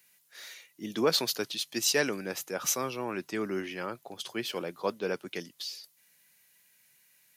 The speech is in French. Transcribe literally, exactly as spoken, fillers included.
Il doit son statut spécial au monastère Saint-Jean le Théologien construit sur la grotte de l'Apocalypse.